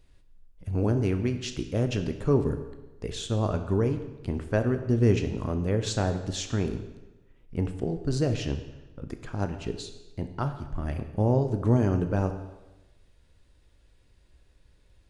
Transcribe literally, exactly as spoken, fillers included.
And when they reached the edge of the covert, they saw a great Confederate division on their side of the stream, in full possession of the cottages and occupying all the ground about them.